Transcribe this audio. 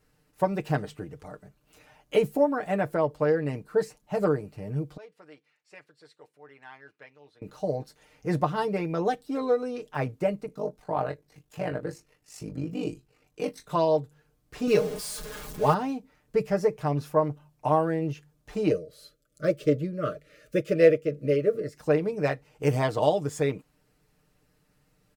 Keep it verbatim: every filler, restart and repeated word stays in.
from the chemistry department. A former N F L player named Chris Hetherington, who played for the San Francisco forty-niners, Bengals, and Colts, is behind a molecularly identical product to cannabis, C B D. It's called Peels. Why? Because it comes from orange peels. I kid you not. The Connecticut native is claiming that it has all the same